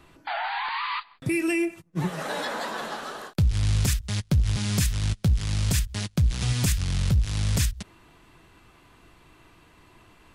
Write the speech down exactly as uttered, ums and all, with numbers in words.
Peely.